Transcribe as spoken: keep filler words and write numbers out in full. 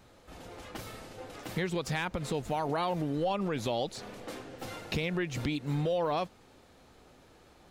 Here's what's happened so far. Round one results. Cambridge beat Mora